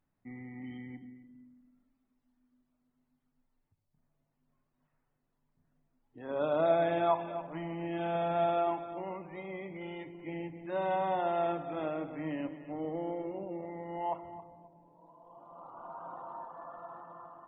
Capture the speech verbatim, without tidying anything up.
يا يحيى خذ الكتاب بقوة